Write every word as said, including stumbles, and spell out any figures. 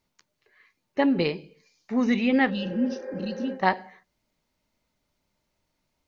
També podrien haver-nos retratat.